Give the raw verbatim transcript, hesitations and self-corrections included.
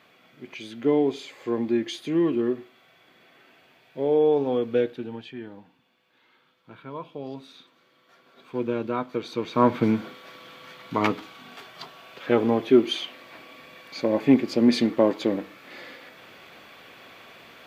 which is goes from the extruder all the way back to the material. I have a holes for the adapters or something, but have no tubes, so I think it's a missing part. So